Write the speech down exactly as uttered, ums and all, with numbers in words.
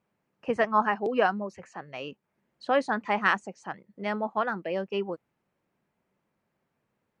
其實我係好仰慕食神你，所以想睇下食神你有冇可能畀個機會。